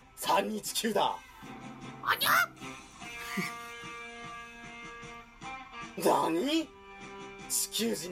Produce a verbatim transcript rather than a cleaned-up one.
さんにちきゅうだ。あにゃなに？地球人